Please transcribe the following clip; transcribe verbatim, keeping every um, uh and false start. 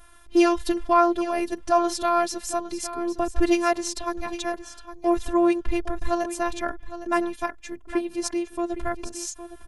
He often whiled away the dullest hours of Sunday school by putting out his tongue at her, or throwing paper pellets at her, manufactured previously for the purpose.